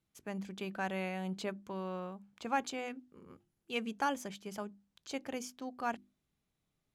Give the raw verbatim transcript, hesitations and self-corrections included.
pentru cei care încep uh, ceva ce e vital să știe sau ce crezi tu că ar